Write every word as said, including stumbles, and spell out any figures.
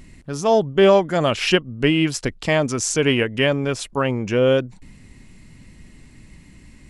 Is old Bill gonna ship beeves to Kansas City again this spring, Judd?